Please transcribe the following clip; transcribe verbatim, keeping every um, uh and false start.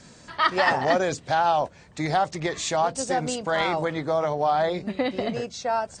Yeah. What is POW? Do you have to get shots and sprayed when you go to Hawaii? Do you need shots?